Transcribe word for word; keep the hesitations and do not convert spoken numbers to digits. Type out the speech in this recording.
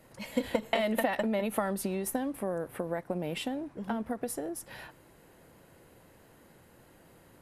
And in fact, many farms use them for, for reclamation mm-hmm. um, purposes.